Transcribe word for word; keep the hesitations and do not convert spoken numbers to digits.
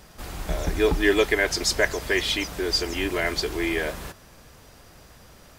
Uh, you'll, you're looking at some speckle-faced sheep, some ewe lambs that we uh,